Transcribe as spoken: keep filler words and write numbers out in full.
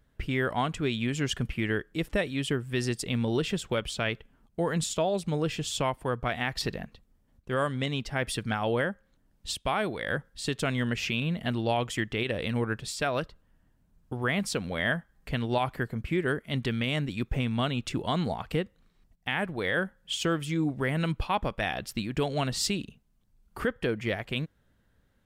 appear onto a user's computer if that user visits a malicious website or installs malicious software by accident. There are many types of malware. Spyware sits on your machine and logs your data in order to sell it. Ransomware can lock your computer and demand that you pay money to unlock it. Adware serves you random pop-up ads that you don't want to see. Cryptojacking